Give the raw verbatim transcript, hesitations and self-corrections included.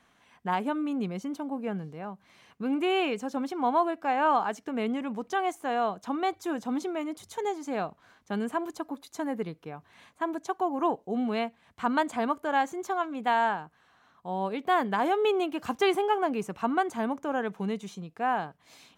나현미님의 신청곡이었는데요. 뭉디, 저 점심 뭐 먹을까요? 아직도 메뉴를 못 정했어요. 전매추 점심 메뉴 추천해주세요. 저는 삼 부 첫 곡 추천해드릴게요. 삼 부 첫 곡으로 옴무의 밥만 잘 먹더라 신청합니다. 어, 일단 나현미님께 갑자기 생각난 게 있어요. 밥만 잘 먹더라를 보내주시니까